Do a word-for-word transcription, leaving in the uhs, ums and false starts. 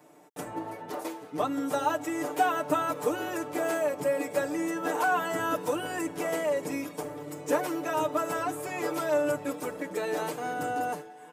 बंदा जीता था खुल के, तेरी गली में आया भूल के जी, चंगा भला से मैं लुट पुट गया।